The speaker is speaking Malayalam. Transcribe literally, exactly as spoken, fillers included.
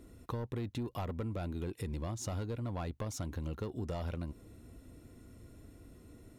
കോഓപ്പറേറ്റീവ് അർബൻ ബാങ്കുകൾ എന്നിവ സഹകരണ വായ്പാ സംഘങ്ങൾക്ക് ഉദാഹരണങ്ങൾ.